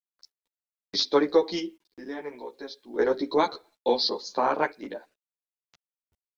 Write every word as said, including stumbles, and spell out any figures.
Historikoki, lehenengo testu erotikoak oso zaharrak dira.